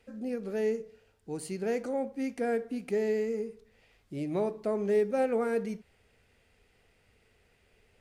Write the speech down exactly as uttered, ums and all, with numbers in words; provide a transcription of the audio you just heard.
Tenir Dre, aussi Dre qu'on pique un piquet, ils m'ont emmené ben loin dit.